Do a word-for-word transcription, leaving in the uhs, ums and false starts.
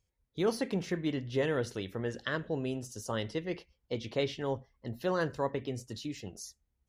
He also contributed generously from his ample means to scientific, educational, and philanthropic institutions.